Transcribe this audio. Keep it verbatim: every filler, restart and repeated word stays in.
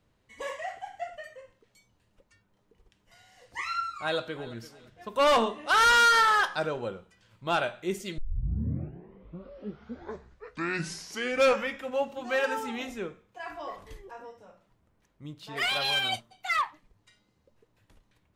Ah, ela pegou o isso. Socorro! Ah! Ah, não, mano. Mara, esse... Terceira vez que eu vou pro meio desse míssil. Travou. Ah, voltou. Mentira, travou não.